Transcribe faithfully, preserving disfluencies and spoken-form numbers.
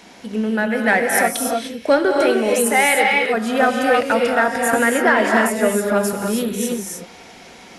Na verdade, só que quando tem no cérebro, pode alterar a personalidade, né? Você já ouviu falar sobre isso?